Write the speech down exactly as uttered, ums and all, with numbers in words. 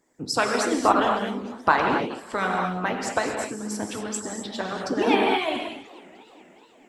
So I recently bought a new bike from Mike's Bikes in the Central West End. Shout out to them. Yay!